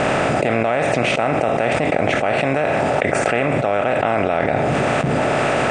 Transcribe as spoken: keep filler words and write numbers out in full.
dem neuesten Stand der Technik entsprechende, extrem teure Anlage.